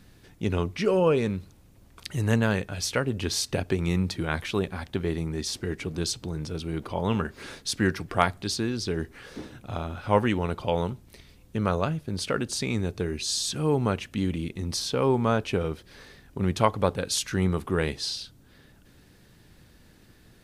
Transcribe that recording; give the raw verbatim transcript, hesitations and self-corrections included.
you know, joy. And and then I, I started just stepping into actually activating these spiritual disciplines, as we would call them, or spiritual practices, or uh, however you want to call them, in my life, and started seeing that there's so much beauty in so much of, when we talk about that stream of grace,